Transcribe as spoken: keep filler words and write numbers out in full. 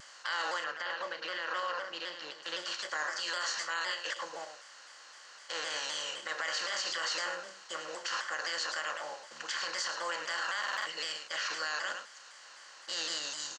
Ah, bueno, tal cometió el error, miren que, miren que este partido hace mal, es como... Eh, me pareció una situación que muchos partidos sacaron, o mucha gente sacó ventaja de, de ayudar, y